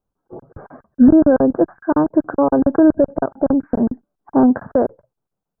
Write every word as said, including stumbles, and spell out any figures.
"We were just trying to draw a little bit of attention," Hank said.